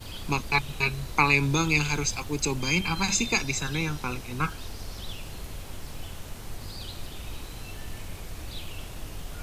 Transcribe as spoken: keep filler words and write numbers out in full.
Makanan Palembang yang harus aku cobain apa sih Kak di sana yang paling enak?